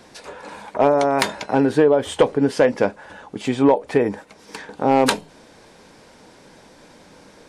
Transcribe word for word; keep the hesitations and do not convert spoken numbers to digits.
uh, and a zero stop in the centre, which is locked in. Um,